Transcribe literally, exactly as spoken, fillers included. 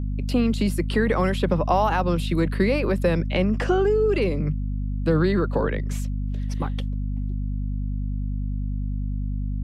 eighteen, she secured ownership of all albums she would create with them, including the re-recordings. Smart.